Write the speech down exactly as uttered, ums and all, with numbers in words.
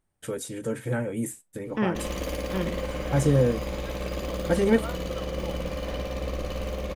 说，其实都是非常有意思的一个话嗯题。嗯。而且而且因为